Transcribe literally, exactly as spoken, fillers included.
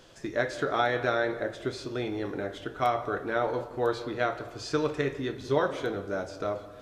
The extra iodine, extra selenium, and extra copper. Now, of course, we have to facilitate the absorption of that stuff